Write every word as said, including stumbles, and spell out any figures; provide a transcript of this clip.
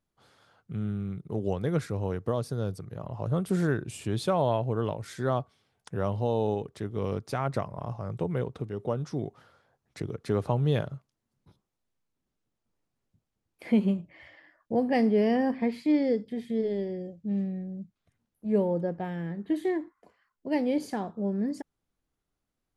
嗯，我那个时候也不知道现在怎么样了，好像就是学校啊或者老师啊，然后这个家长啊，好像都没有特别关注这个这个方面。嘿嘿，我感觉还是就是嗯有的吧，就是我感觉小我们小。